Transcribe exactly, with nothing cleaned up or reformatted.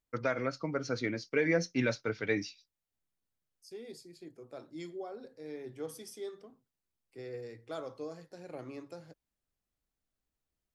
Dar las conversaciones previas y las preferencias. Sí, sí, sí, total. Igual, eh, yo sí siento que, claro, todas estas herramientas